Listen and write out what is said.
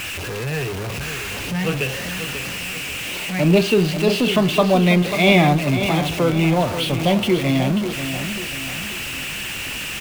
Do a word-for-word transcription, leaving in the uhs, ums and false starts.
There you go. Look at And this is this is from someone named Ann in Plattsburgh, New York. So thank you, Ann.